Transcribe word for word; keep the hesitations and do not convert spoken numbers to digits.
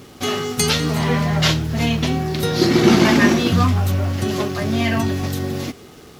Freddy, mi gran amigo, mi compañero.